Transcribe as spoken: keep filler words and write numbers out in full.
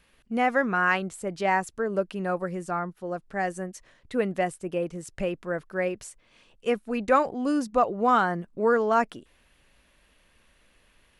"Never mind," said Jasper, looking over his armful of presents to investigate his paper of grapes. "If we don't lose but one, we're lucky."